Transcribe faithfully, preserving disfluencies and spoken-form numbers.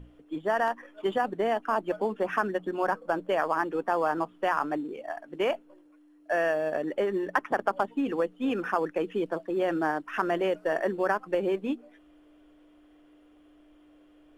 التجارة ديجا بدا قاعد يقوم في حملة المراقبة نتاعو، عنده توا نص ساعة ملي بدا. آه الأكثر تفاصيل وسيم حول كيفية القيام بحملات المراقبة هذه.